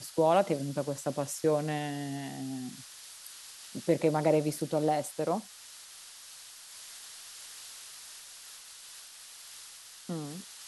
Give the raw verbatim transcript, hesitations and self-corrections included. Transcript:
scuola ti è venuta questa passione perché magari hai vissuto all'estero? Mh.